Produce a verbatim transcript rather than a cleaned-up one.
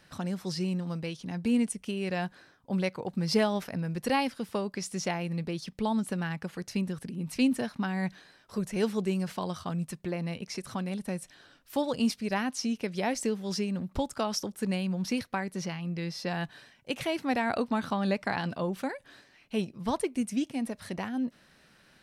Gewoon heel veel zin om een beetje naar binnen te keren. Om lekker op mezelf en mijn bedrijf gefocust te zijn. En een beetje plannen te maken voor twintig drieëntwintig. Maar goed, heel veel dingen vallen gewoon niet te plannen. Ik zit gewoon de hele tijd vol inspiratie. Ik heb juist heel veel zin om een podcast op te nemen. Om zichtbaar te zijn. Dus uh, ik geef me daar ook maar gewoon lekker aan over. Hey, wat ik dit weekend heb gedaan.